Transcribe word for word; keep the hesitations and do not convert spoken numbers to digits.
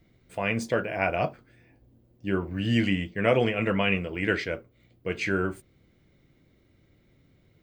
fines start to add up, you're really, you're not only undermining the leadership, but you're